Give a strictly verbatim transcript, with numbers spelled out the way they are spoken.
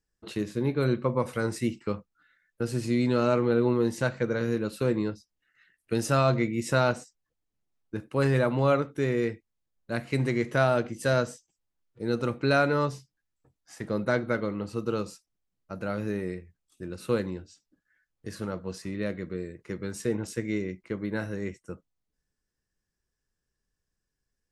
Che, soñé con el Papa Francisco. No sé si vino a darme algún mensaje a través de los sueños. Pensaba que quizás después de la muerte, la gente que está quizás en otros planos se contacta con nosotros a través de, de los sueños. Es una posibilidad que, pe- que pensé. No sé qué, qué opinás de esto.